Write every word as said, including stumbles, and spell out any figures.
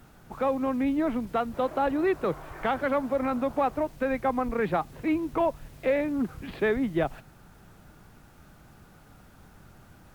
Busca unos niños un tanto talluditos. Caja San Fernando cuatro, T D K Manresa cinco en Sevilla.